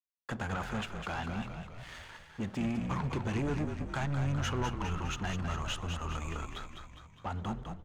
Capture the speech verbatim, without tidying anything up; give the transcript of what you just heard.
καταγραφές που κάνει, γιατί υπάρχουν και περίοδοι που κάνει μήνους ολόκληρους να ενημερώσει το μερολογείο του. Παντού